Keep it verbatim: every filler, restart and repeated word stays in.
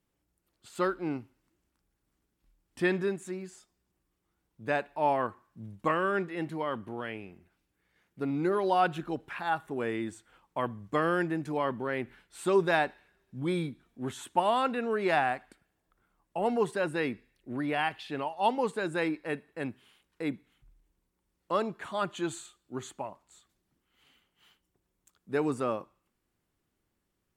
certain tendencies that are burned into our brain. The neurological pathways are burned into our brain so that we respond and react almost as a reaction, almost as a, a, an a unconscious response. There was a